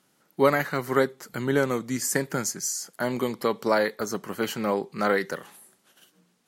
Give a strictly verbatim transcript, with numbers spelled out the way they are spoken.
When I have read a million of these sentences, I'm going to apply as a professional narrator.